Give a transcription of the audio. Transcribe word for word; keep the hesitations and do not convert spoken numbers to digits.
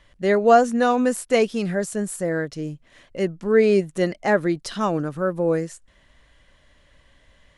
There was no mistaking her sincerity. It breathed in every tone of her voice.